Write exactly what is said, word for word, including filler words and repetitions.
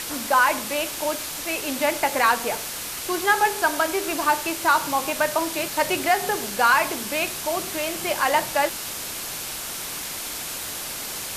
Guard break coach से engine टकरा गया। सूचना पर संबंधित विभाग के स्टाफ मौके पर पहुंचे। क्षतिग्रस्त गार्ड ब्रेक को ट्रेन से अलग कर